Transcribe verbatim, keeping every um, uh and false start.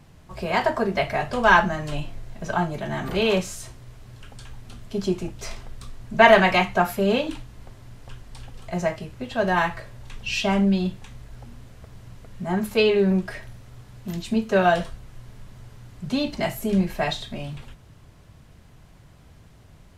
Oké, okay, hát akkor ide kell tovább menni. Ez annyira nem vész. Kicsit itt beremegett a fény. Ezek itt micsodák? Semmi. Nem félünk. Nincs mitől. Deepness című festmény.